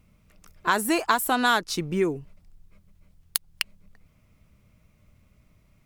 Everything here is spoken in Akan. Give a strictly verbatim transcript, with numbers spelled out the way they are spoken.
Adze asan akye bio.